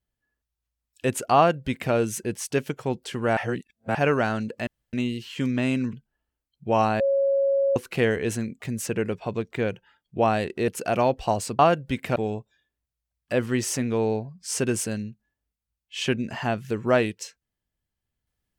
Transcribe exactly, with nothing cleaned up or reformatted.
It's odd because it's difficult to wrap my head around any humane why healthcare isn't considered a public good, why it's at all possible. Odd because every single citizen shouldn't have the right